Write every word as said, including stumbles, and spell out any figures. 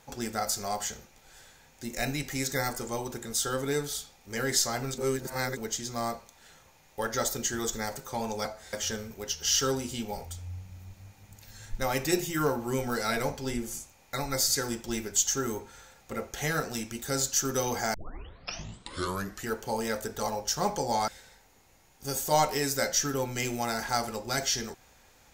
I believe that's an option. The N D P is going to have to vote with the Conservatives. Mary Simon's going to, which he's not. Or Justin Trudeau is going to have to call an election, which surely he won't. Now, I did hear a rumor, and I don't believe, I don't necessarily believe it's true, but apparently because Trudeau had Pierre Poilievre to Donald Trump a lot, the thought is that Trudeau may want to have an election